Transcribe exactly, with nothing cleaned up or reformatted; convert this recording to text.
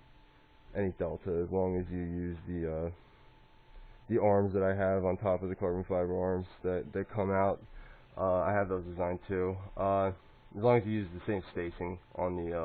any delta, as long as you use the uh, the arms that I have on top of the carbon fiber arms that, that come out. Uh, I have those designed too. Uh, as long as you use the same spacing on the uh,